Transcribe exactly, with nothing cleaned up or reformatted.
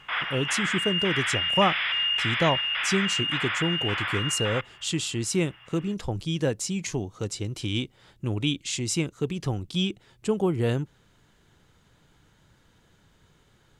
而继续奋斗的讲话提到，坚持一个中国的原则是实现和平统一的基础和前提，努力实现和平统一，中国人